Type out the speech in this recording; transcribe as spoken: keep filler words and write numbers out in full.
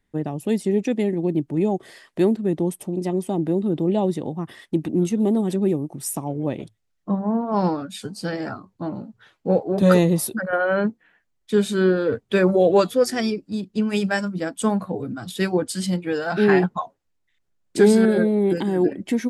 味道。所以其实这边如果你不用不用特别多葱姜蒜，不用特别多料酒的话，你不你去焖的话，就会有一股骚味。哦，是这样。嗯，我我可对，是可能就是对我我做菜一一因为一般都比较重口味嘛，所以我之前觉得还嗯好，就是嗯，哎，我对对对。就是